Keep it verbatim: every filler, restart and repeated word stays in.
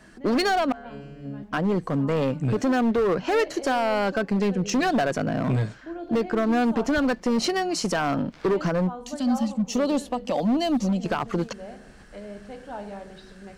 우리나라만 아닐 건데 네. 베트남도 해외 투자가 굉장히 좀 중요한 나라잖아요. 네. 근데 그러면 베트남 같은 신흥 시장으로 가는 투자는 사실 좀 줄어들 수밖에 없는 분위기가 앞으로